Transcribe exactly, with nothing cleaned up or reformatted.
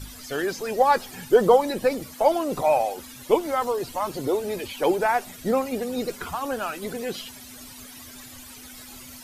Seriously, watch. They're going to take phone calls. Don't you have a responsibility to show that? You don't even need to comment on it. You can just